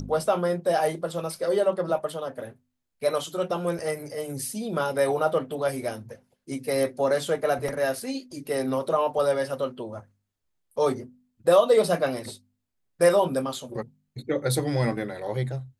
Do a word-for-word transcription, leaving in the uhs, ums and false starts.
Supuestamente hay personas que, oye, lo que la persona cree, que nosotros estamos en, en- encima de una tortuga gigante y que por eso es que la Tierra es así y que nosotros vamos a poder ver esa tortuga. Oye, ¿de dónde ellos sacan eso? ¿De dónde más o menos? Eso, eso como que no tiene lógica.